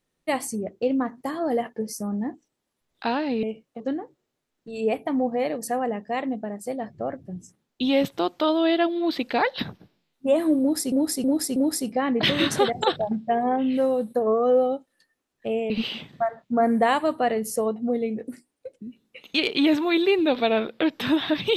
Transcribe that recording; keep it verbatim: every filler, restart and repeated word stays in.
¿Qué hacía? Él mataba a las personas, Ay, eh, ¿esto no? Y esta mujer usaba la carne para hacer las tortas. ¿y esto todo era un musical? Y es un músico, músico, músico, musical, y todo eso era cantando, todo. Eh, man- mandaba para el sol, muy lindo. Y, y es muy lindo para todavía.